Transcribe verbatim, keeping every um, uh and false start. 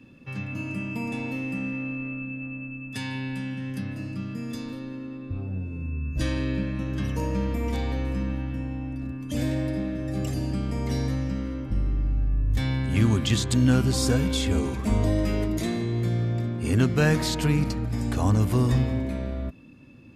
You were just another sideshow in a backstreet carnival.